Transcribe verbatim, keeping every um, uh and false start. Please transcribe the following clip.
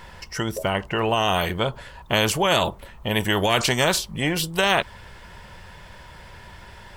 Truth Factor Live as well. And if you're watching us, use that.